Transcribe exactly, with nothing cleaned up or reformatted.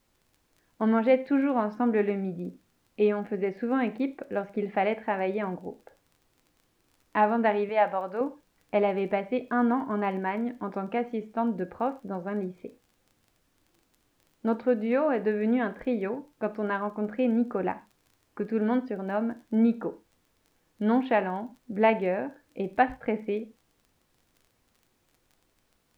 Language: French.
On mangeait toujours ensemble le midi, et on faisait souvent équipe lorsqu'il fallait travailler en groupe. Avant d'arriver à Bordeaux, elle avait passé un an en Allemagne en tant qu'assistante de prof dans un lycée. Notre duo est devenu un trio quand on a rencontré Nicolas, que tout le monde surnomme Nico. Nonchalant, blagueur et pas stressé.